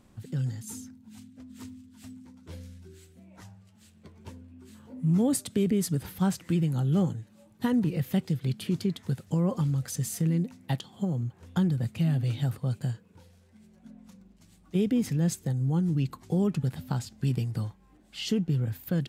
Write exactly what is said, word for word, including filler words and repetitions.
of illness. Most babies with fast breathing alone can be effectively treated with oral amoxicillin at home under the care of a health worker. Babies less than one week old with fast breathing, though, should be referred